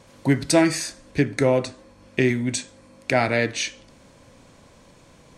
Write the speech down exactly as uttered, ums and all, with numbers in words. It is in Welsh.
Gwibdaith, pibgod, uwd, garej.